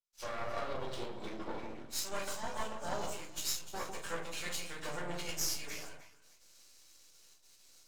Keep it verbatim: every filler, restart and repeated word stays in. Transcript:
for our, our level globally important. So I call on all of you to support the current caretaker government in Syria.